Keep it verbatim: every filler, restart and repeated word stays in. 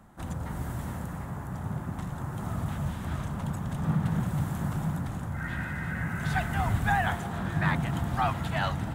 Should know better! Maggot, roadkill!